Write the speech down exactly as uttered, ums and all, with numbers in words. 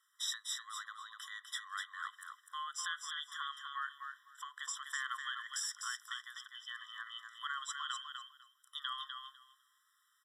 Since you were like a little kid too right now. Oh, it's definitely become more focused with analytics, I think, at the beginning. I mean, when I was little, you know,